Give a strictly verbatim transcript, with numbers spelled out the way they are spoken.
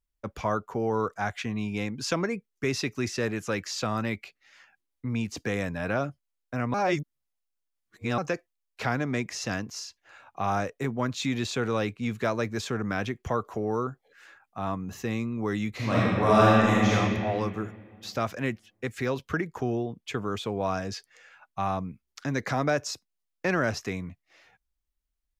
a parkour action-y game. Somebody basically said it's like Sonic meets Bayonetta, and I'm like, you know, that kind of makes sense. Uh, it wants you to sort of like, you've got like this sort of magic parkour um, thing where you can like run and jump all over stuff, and it it feels pretty cool traversal wise, um, and the combat's interesting.